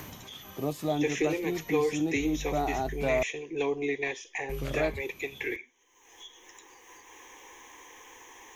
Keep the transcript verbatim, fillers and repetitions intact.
Terus selanjut the film lagi explores di sini themes of discrimination, loneliness, and the American dream.